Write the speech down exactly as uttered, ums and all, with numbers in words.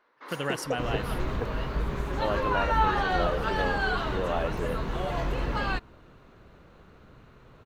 for the rest of my life. I like a lot of things in life, you don't realize it.